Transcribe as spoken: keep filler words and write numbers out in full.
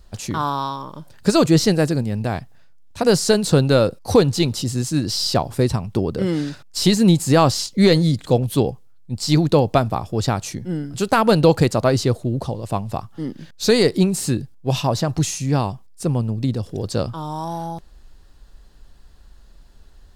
去、哦、可是我觉得现在这个年代它的生存的困境其实是小非常多的、嗯、其实你只要愿意工作你几乎都有办法活下去、嗯、就大部分都可以找到一些糊口的方法、嗯、所以也因此我好像不需要这么努力的活着、哦